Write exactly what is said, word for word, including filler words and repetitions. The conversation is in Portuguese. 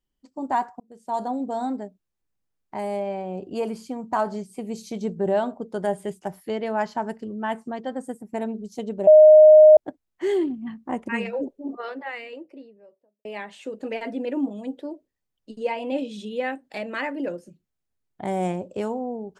contato com o pessoal da Umbanda. É, e eles tinham um tal de se vestir de branco toda sexta-feira. Eu achava aquilo mais, mas toda sexta-feira eu me vestia de branco. Ai, a Umbanda é incrível. Também acho, também admiro muito. E a energia é maravilhosa. É, eu,